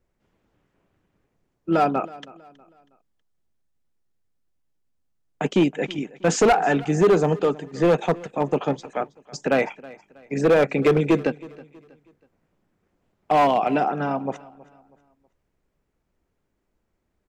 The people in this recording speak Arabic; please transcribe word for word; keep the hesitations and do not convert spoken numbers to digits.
لا لا، اكيد اكيد، بس لا، الجزيره زي ما انت قلت، الجزيره تحط في افضل خمسه فعلا، استريح. الجزيره كان جميل جدا. اه لا انا مف...